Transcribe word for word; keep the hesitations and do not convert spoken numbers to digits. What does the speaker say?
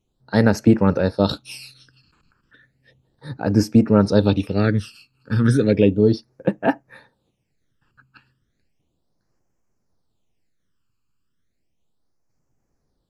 Einer speedrunnt einfach. Du speedrunnst einfach die Fragen. Wir sind aber gleich durch.